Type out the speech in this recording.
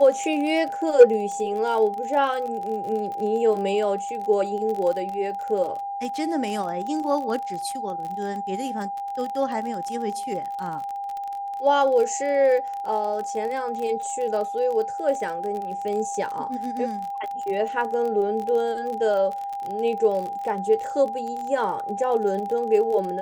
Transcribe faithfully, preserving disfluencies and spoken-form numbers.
我去约克旅行了，我不知道你你你你有没有去过英国的约克？哎，真的没有哎，英国我只去过伦敦，别的地方都都还没有机会去啊。哇，我是呃前两天去的，所以我特想跟你分享，嗯嗯因为嗯感觉它跟伦敦的那种感觉特不一样。你知道伦敦给我们的